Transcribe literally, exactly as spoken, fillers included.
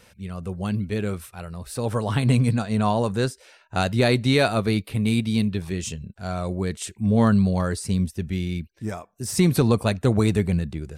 you know, the one bit of, I don't know, silver lining in, in all of this, uh, the idea of a Canadian division, uh, which more and more seems to be, yeah. seems to look like the way they're going to do this.